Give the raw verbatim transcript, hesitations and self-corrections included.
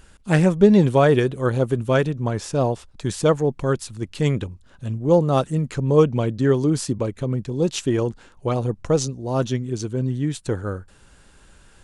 I have been invited, or have invited myself, to several parts of the kingdom, and will not incommode my dear Lucy by coming to Lichfield while her present lodging is of any use to her.